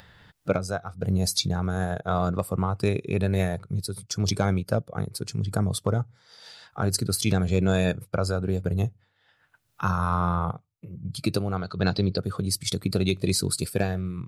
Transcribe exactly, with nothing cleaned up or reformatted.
v Praze a v Brně střídáme dva formáty. Jeden je něco, čemu říkáme meetup a něco, čemu říkáme hospoda. A vždycky to střídáme, že jedno je v Praze a druhé je v Brně. A díky tomu nám jakoby na ty meetupy chodí spíš takový lidi, kteří jsou z těch firem,